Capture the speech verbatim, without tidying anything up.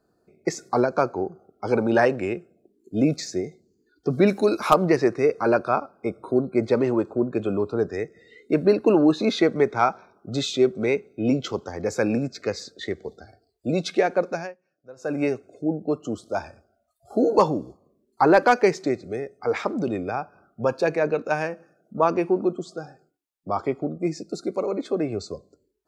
इस अलका को अगर मिलाएंगे लीच से तो बिल्कुल हम जैसे थे। अलका एक खून के जमे हुए खून के जो लोथड़े थे, ये बिल्कुल उसी शेप में था जिस शेप में लीच होता है, जैसा लीच का शेप होता है। लीच क्या करता है? दरअसल ये खून को चूसता है। हूबहू अलका के स्टेज में अल्हम्दुलिल्लाह बच्चा क्या करता है? माँ के खून को चूसता है। माँ के खून की हिस्से तो उसकी परवरिश हो रही है उस वक्त।